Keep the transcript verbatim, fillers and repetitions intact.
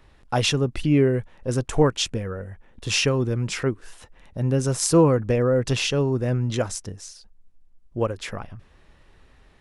I shall appear as a torch-bearer to show them truth, and as a sword-bearer to show them justice. What a triumph!